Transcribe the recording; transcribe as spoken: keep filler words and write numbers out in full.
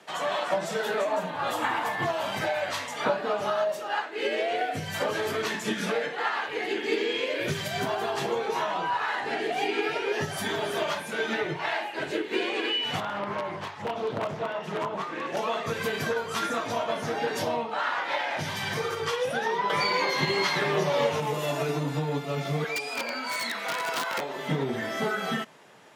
On va péter le dos si ça prend parce que t'es trop. C'est le